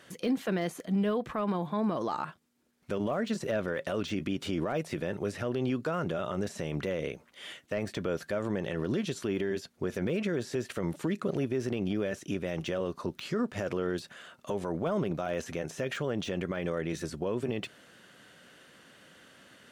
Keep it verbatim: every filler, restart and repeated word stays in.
infamous no promo homo law. The largest ever L G B T rights event was held in Uganda on the same day. Thanks to both government and religious leaders, with a major assist from frequently visiting U S evangelical cure peddlers, overwhelming bias against sexual and gender minorities is woven into